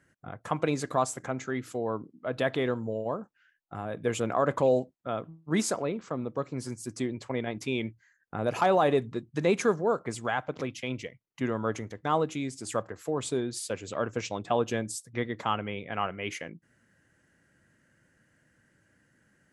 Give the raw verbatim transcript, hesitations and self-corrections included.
uh, companies across the country for a decade or more. Uh, there's an article uh, recently from the Brookings Institute in twenty nineteen uh, that highlighted that the nature of work is rapidly changing due to emerging technologies, disruptive forces such as artificial intelligence, the gig economy, and automation.